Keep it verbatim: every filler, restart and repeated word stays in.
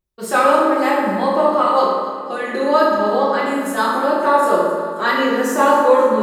घोसाळो म्हणल्यार मको खावप, हळडुवो धवो आनी जांबळो ताजो, आनी रसाळ गोड